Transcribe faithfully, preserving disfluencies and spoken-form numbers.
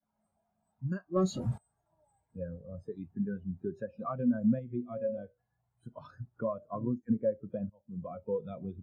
Matt Russell. Yeah, well, I think he's been doing some good sessions. I don't know, maybe, I don't know. God, I was going to go for Ben Hoffman, but I thought that was